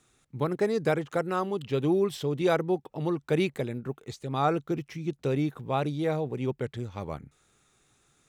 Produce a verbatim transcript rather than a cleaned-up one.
بۄنہٕ کَنہِ درٕج کرنہٕ آمُت جدول سعودی عربُک ام القری کیلنڈرُک استعمال کٔرِتھ چھُ یہِ تٲریخ واریٛاہَو ؤرۍیَو پٮ۪ٹھ ہاوان۔